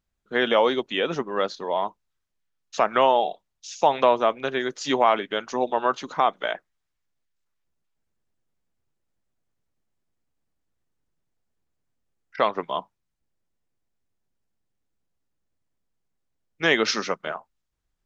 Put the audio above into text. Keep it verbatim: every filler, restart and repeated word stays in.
可以聊一个别的什么 restaurant，反正放到咱们的这个计划里边之后慢慢去看呗。上什么？那个是什么呀？